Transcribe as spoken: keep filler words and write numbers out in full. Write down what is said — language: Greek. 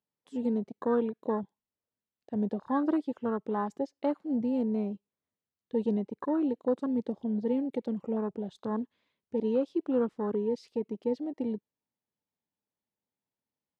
τους γενετικό υλικό. Τα μυτοχόνδρα και οι χλωροπλάστες έχουν ντι εν έι. Το γενετικό υλικό των μυτοχονδρίων και των χλωροπλαστών περιέχει πληροφορίες σχετικές με τη